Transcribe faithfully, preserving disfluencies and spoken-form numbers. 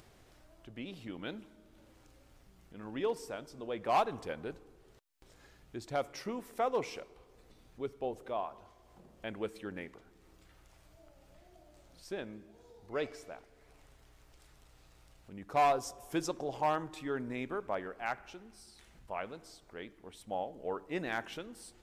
to be human, in a real sense, in the way God intended, is to have true fellowship with both God and with your neighbor. Sin breaks that. When you cause physical harm to your neighbor by your actions, violence, great or small, or inactions,